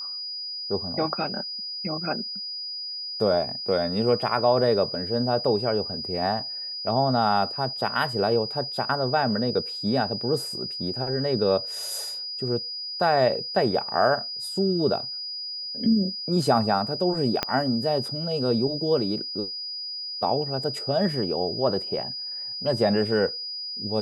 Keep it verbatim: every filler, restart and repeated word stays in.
有可能，有可能，有可能。对对，您说炸糕这个本身它豆馅儿就很甜，然后呢，它炸起来以后，它炸的外面那个皮啊，它不是死皮，它是那个就是带带眼儿酥的。嗯，你想想，它都是眼儿，你再从那个油锅里捞出来，它全是油，我的天，那简直是。